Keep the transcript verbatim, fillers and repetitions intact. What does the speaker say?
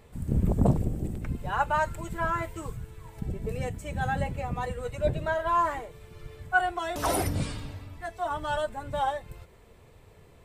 क्या बात पूछ रहा है तू? इतनी अच्छी कला लेके हमारी रोजी रोटी मार रहा है। अरे माई, ये तो हमारा धंधा है,